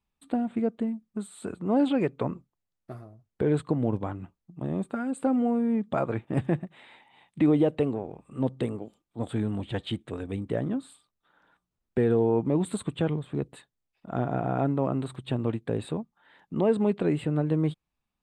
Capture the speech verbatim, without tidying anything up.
Está, fíjate, es- es- no es reggaetón, Ajá. pero es como urbano. Eh, Está, está muy padre. Digo, ya tengo, no tengo, no soy un muchachito de veinte años, pero me gusta escucharlos, fíjate. Ah, ando, ando escuchando ahorita eso. No es muy tradicional de México,